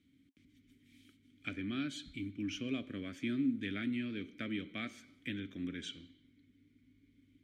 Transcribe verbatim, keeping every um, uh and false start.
Además, impulsó la aprobación del Año de Octavio Paz en el Congreso.